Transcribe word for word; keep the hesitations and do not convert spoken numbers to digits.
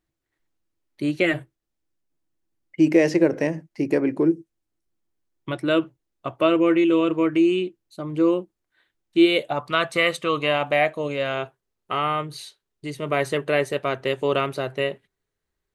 ठीक है। ठीक है, ऐसे करते हैं, ठीक है बिल्कुल। मतलब अपर बॉडी लोअर बॉडी समझो कि अपना चेस्ट हो गया, बैक हो गया, आर्म्स जिसमें बाइसेप ट्राइसेप आते हैं, फोर आर्म्स आते हैं,